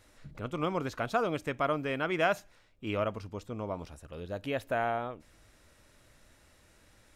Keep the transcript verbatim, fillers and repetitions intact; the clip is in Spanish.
que nosotros no hemos descansado en este parón de Navidad y ahora, por supuesto, no vamos a hacerlo. Desde aquí hasta